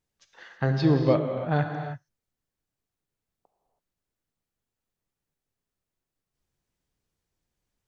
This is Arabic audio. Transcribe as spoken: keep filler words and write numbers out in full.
هنشوف بقى آه.